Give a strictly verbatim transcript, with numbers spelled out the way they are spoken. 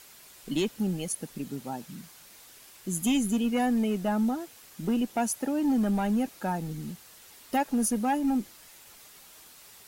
летним местопребыванием. Здесь деревянные дома были построены на манер каменных, так называемым